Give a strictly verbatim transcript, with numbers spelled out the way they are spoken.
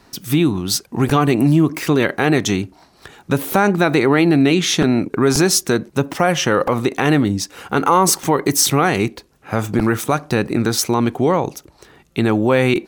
views regarding nuclear energy, the fact that the Iranian nation resisted the pressure of the enemies and asked for its right have been reflected in the Islamic world in a way